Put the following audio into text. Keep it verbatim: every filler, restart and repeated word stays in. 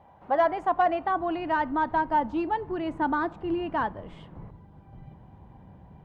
बता दें, सपा नेता बोले राजमाता का जीवन पूरे समाज के लिए एक आदर्श।